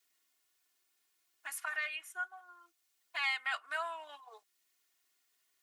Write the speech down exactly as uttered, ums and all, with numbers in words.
Mas fora isso, eu não. É, meu, meu,